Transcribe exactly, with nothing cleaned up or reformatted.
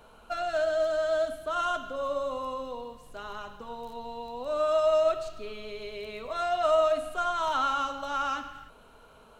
садочки, ой, сала.